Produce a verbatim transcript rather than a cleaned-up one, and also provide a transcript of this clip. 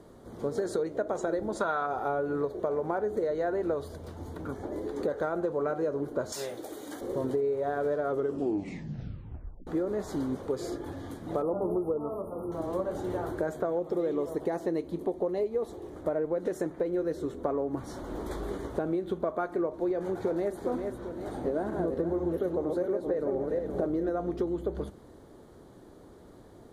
Entonces ahorita pasaremos a, a los palomares de allá de los que acaban de volar de adultas, sí. Donde a ver habremos piones y pues palomos muy buenos. Acá está otro de los que hacen equipo con ellos para el buen desempeño de sus palomas. También su papá que lo apoya mucho en esto, ¿verdad? No tengo el gusto de conocerlo, pero también me da mucho gusto pues